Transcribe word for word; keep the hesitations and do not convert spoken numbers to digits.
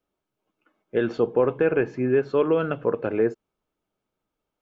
El soporte reside sólo en la fortaleza.